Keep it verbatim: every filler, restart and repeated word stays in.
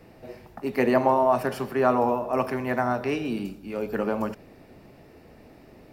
y queríamos hacer sufrir a los, a los que vinieran aquí y, y hoy creo que hemos hecho